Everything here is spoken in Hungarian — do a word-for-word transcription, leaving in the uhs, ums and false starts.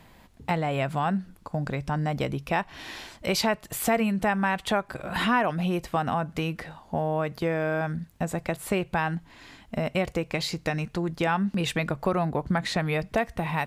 eleje van, konkrétan negyedike, és hát szerintem már csak három hét van addig, hogy ezeket szépen értékesíteni tudjam, és még a korongok meg sem jöttek, tehát